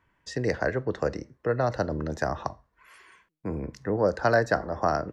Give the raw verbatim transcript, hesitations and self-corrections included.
心里还是不托底，不知道他能不能讲好。嗯，如果他来讲的话，